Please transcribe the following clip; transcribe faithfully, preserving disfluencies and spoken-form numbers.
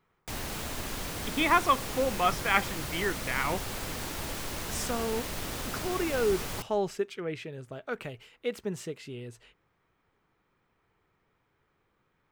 He has a full mustache and beard now. So, Claudio's whole situation is like, okay, it's been six years.